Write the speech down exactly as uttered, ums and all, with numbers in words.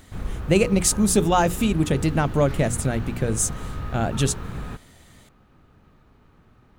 They get an exclusive live feed, which I did not broadcast tonight because uh, just